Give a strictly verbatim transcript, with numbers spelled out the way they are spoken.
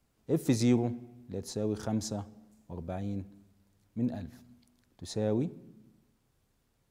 اف زيرو اللي هتساوي خمسة وأربعين من ألف تساوي